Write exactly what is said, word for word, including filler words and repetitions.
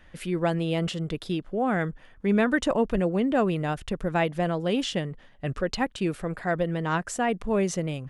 If you run the engine to keep warm, remember to open a window enough to provide ventilation and protect you from carbon monoxide poisoning.